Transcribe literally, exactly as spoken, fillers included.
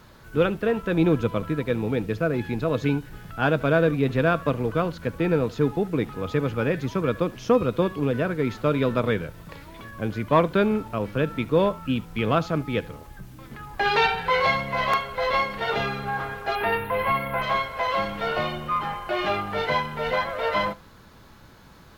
Durant trenta minuts a partir d'aquest moment, des d'ara i fins a les cinc, Ara per Ara viatjarà per locals que tenen el seu públic, les seves vedets i sobretot, sobretot, una llarga història al darrere. Ens hi porten Alfred Picó i Pilar San Pietro.